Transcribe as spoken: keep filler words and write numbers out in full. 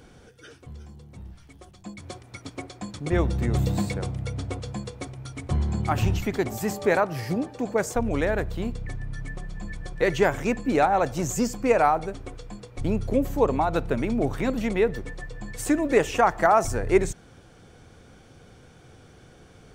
Meu Deus do céu. A gente fica desesperado junto com essa mulher aqui. É de arrepiar, ela desesperada, inconformada também, morrendo de medo. Se não deixar a casa, eles...